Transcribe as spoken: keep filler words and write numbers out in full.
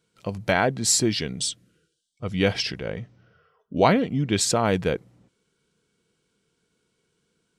of bad decisions of yesterday, why don't you decide that